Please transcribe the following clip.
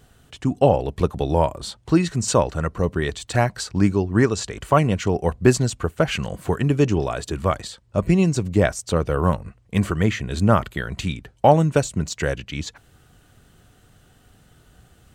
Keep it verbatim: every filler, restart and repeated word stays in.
to all applicable laws. Please consult an appropriate tax, legal, real estate, financial, or business professional for individualized advice. Opinions of guests are their own. Information is not guaranteed. All investment strategies